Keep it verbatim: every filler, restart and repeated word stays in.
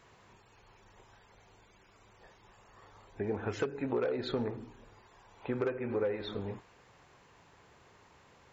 लेकिन हसद की बुराई सुनी, किब्र की बुराई सुनी,